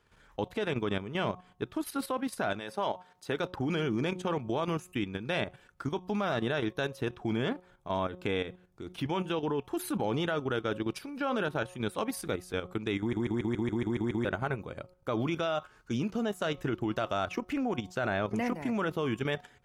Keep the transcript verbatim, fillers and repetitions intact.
어떻게 된 거냐면요. 토스 서비스 안에서 제가 돈을 은행처럼 모아놓을 수도 있는데 그것뿐만 아니라 일단 제 돈을 어 이렇게 그 기본적으로 토스 머니라고 그래가지고 충전을 해서 할 수 있는 서비스가 있어요. 그런데 이거를 하는 거예요. 그러니까 우리가 그 인터넷 사이트를 돌다가 쇼핑몰이 있잖아요. 그럼 쇼핑몰에서 요즘엔